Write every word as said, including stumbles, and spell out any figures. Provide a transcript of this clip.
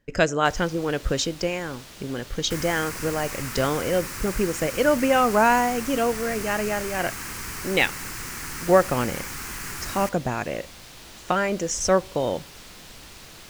Because a lot of times we want to push it down. We want to push it down. We're like, don't, it'll, some people say, it'll be all right, get over it, yada, yada, yada. No, work on it. Talk about it. Find a circle